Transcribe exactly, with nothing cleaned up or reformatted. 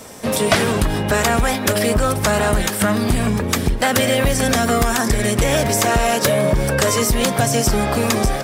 To you, but I went no feel go far away from you. That be the reason I go on to the day beside you. Cause it's sweet, but it's so cool.